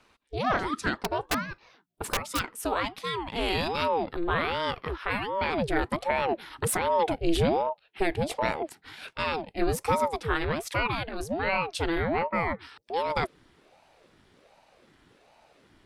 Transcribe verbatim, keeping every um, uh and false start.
Yeah, can you talk about that? Of course, yeah. So I came in, and my hiring manager at the time assigned me to Asian Heritage Month. And it was because at the time I started, it was March, and I remember, you know, that